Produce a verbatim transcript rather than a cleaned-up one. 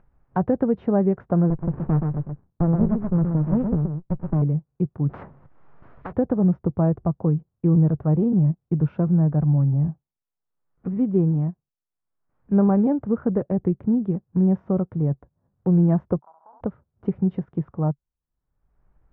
От этого человек становится спокойным, он видит смысл жизни, цели и путь. От этого наступает покой и умиротворение, и душевная гармония. Введение. На момент выхода этой книги мне сорок лет. У меня сто процентов технический склад.